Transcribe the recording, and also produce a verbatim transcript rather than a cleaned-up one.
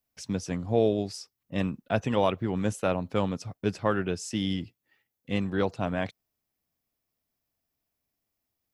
missing holes. And I think a lot of people miss that on film. It's it's harder to see in real-time action.